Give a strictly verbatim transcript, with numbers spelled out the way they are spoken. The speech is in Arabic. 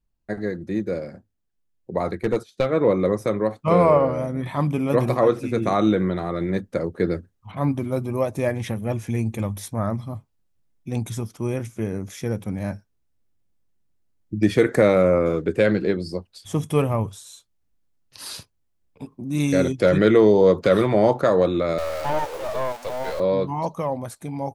حاجة جديدة وبعد كده تشتغل، ولا مثلا رحت اه يعني الحمد لله رحت حاولت دلوقتي. تتعلم من على النت او كده؟ الحمد لله دلوقتي يعني شغال في لينك، لو تسمع عنها. لينك سوفت وير في في شيراتون يعني. دي شركة بتعمل ايه بالظبط؟ سوفت وير هاوس دي. يعني بتعملوا بتعملوا مواقع ولا مواقع اه مواقع تطبيقات؟ مواقع وماسكين موقع